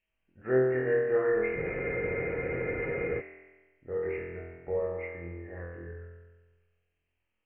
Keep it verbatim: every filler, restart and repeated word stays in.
Drinking